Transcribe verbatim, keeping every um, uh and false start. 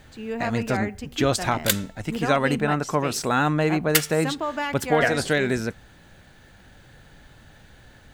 Do you have I mean, a yard to keep just happen. In? I think you he's already been on the cover space. of Slam maybe a by this stage. But Sports yard. Illustrated is a